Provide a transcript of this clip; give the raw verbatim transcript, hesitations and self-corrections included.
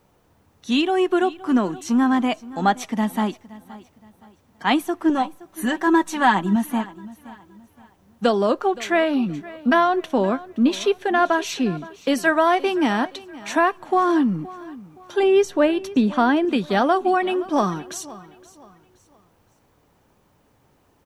黄色いブロックの内側でお待ちください。快速の通過待ちはありません。The local train bound for Nishifunabashi is arriving at track one. Please wait behind the yellow warning blocks.